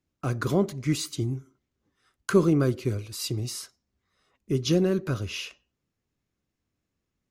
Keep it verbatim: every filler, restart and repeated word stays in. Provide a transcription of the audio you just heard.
à Grant Gustin, Cory Michael Smith et Janel Parrish.